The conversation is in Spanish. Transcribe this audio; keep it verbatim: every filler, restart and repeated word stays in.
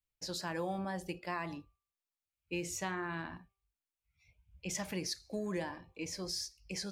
esos aromas de Cali, esa, esa frescura, esos, esos